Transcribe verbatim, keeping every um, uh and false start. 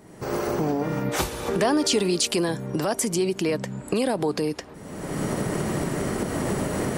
Дана Червичкина, двадцать девять лет, не работает.